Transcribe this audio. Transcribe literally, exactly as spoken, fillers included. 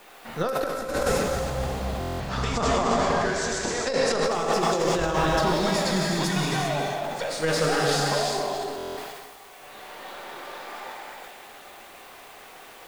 It's about to go down to these two wrestlers.